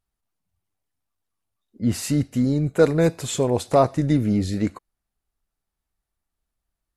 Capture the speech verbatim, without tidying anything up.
I siti internet sono stati divisi di